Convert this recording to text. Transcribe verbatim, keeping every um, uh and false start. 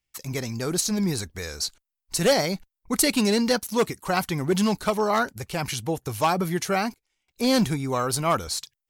and getting noticed in the music biz. Today, we're taking an in-depth look at crafting original cover art that captures both the vibe of your track and who you are as an artist.